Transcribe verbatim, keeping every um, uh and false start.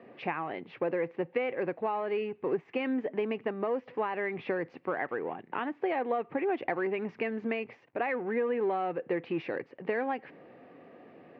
challenge, whether it's the fit or the quality. But with Skims, they make the most flattering shirts for everyone. Honestly, I love pretty much everything Skims makes, but I really love their t-shirts. They're like